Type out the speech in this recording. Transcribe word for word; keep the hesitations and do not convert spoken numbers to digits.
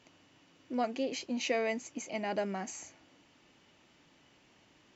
mortgage insurance is another must